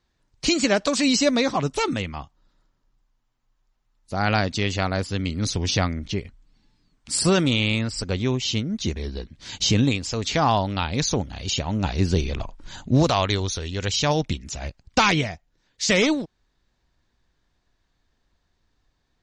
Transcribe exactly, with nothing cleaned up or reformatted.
听起来都是一些美好的赞美嘛。再来，接下来是命数详解。此命是个有心计的人，心灵手巧，爱说爱笑，爱热闹。五到六岁有点小病在。大爷，谁五？